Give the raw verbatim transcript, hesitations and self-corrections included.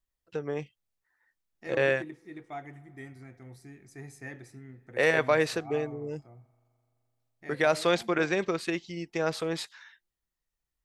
também. É, eu vi que É, ele, ele paga dividendos, né? Então você, você recebe, assim, parece que é, vai recebendo, mensal e né? tal. É, Porque então é, ações, é um por pouco. exemplo, eu sei que tem ações.